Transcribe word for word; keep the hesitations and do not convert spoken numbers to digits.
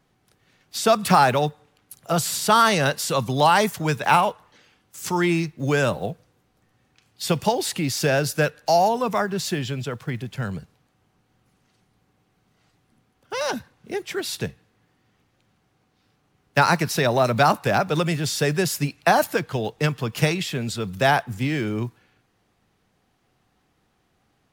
Subtitle, A Science of Life Without Free Will. Sapolsky says that all of our decisions are predetermined. Huh, interesting. Now, I could say a lot about that, but let me just say this. The ethical implications of that view